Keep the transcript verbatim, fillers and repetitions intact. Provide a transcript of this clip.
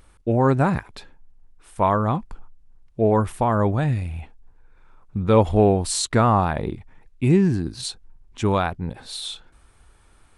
or that, far up or far away. The whole sky is gelatinous.